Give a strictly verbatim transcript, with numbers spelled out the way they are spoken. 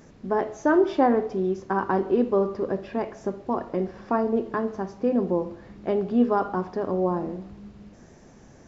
but some charities are unable to attract support and find it unsustainable and give up after a while